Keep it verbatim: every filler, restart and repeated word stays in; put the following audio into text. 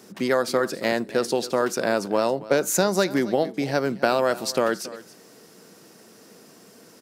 B R starts and pistol starts as well. But it sounds like we won't be having battle rifle starts